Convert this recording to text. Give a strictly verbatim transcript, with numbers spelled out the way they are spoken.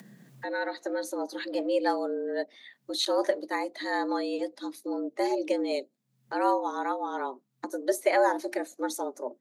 أنا رُحت مرسى مطروح جميلة وال والشواطئ بتاعتها مَيّتها في منتهى الجمال، روعة، روعة، روعة، هتتبسطي أوي على فكرة في مرسى مطروح.